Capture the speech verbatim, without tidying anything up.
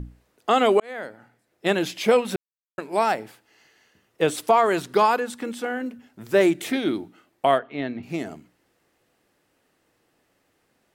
unaware and has chosen a different life, as far as God is concerned, they too are in Him.